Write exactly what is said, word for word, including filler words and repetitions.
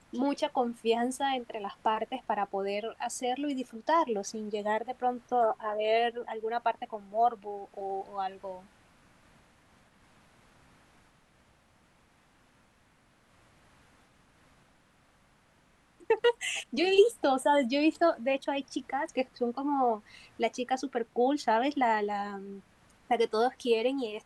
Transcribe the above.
mucha confianza entre las partes para poder hacerlo y disfrutarlo sin llegar de pronto a ver alguna parte con morbo o, o algo. Yo he visto, ¿sabes? Yo he visto, de hecho hay chicas que son como la chica super cool, ¿sabes? La, la, la que todos quieren y es